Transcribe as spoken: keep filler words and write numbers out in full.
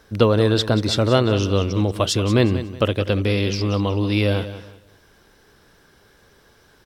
d'havaneres, cant i sardanes? Doncs molt fàcilment, perquè també és una melodia